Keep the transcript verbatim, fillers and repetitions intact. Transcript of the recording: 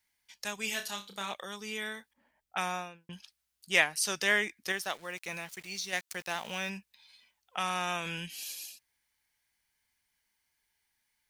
that we had talked about earlier. Um, yeah, so there there's that word again, aphrodisiac for that one. Um,